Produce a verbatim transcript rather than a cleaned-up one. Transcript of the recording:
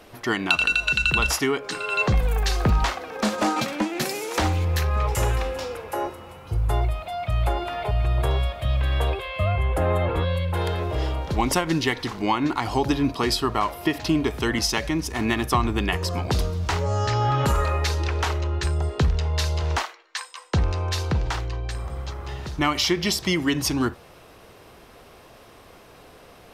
after another. Let's do it. Once I've injected one, I hold it in place for about fifteen to thirty seconds, and then it's on to the next mold. Now it should just be rinse and repeat.